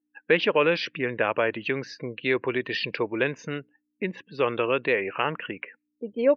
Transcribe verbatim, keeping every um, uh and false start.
Welche Rolle spielen dabei die jüngsten geopolitischen Turbulenzen, insbesondere der Irankrieg? Die